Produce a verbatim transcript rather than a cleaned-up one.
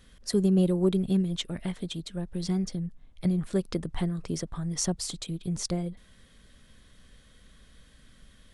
So they made a wooden image or effigy to represent him, and inflicted the penalties upon the substitute instead.